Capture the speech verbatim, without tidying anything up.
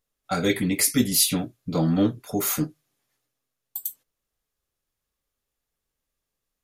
avec une expédition dans monts profonds.